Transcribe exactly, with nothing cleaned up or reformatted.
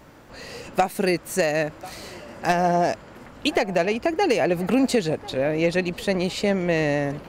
w Afryce i tak dalej, i tak dalej. Ale w gruncie rzeczy, jeżeli przeniesiemy